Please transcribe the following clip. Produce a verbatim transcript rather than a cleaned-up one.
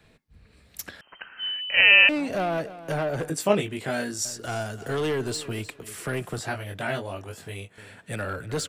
Uh, uh, it's funny because uh, earlier this week, Frank was having a dialogue with me in our Discord.